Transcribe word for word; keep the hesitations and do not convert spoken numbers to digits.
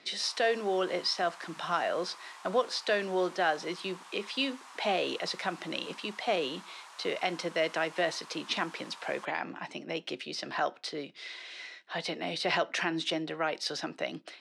Just Stonewall itself compiles, and what Stonewall does is you, if you pay as a company, if you pay to enter their Diversity Champions program, I think they give you some help to, I don't know, to help transgender rights or something.